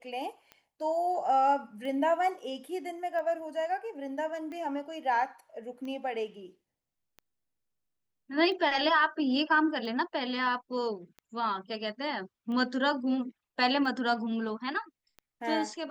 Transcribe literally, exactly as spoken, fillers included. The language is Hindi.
लें तो अ, वृंदावन एक ही दिन में कवर हो जाएगा कि वृंदावन भी हमें कोई रात रुकनी पड़ेगी? नहीं, पहले आप ये काम कर लेना। पहले आप वहाँ क्या कहते हैं, मथुरा घूम, पहले मथुरा घूम लो, है ना। फिर हाँ। उसके